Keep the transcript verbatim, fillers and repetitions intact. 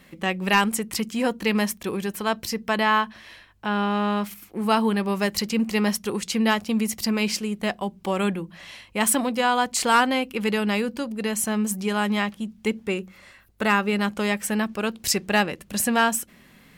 tak v rámci třetího trimestru už docela připadá uh, v úvahu, nebo ve třetím trimestru už čím dál tím víc přemýšlíte o porodu. Já jsem udělala článek i video na YouTube, kde jsem sdílela nějaký tipy právě na to, jak se na porod připravit. Prosím vás,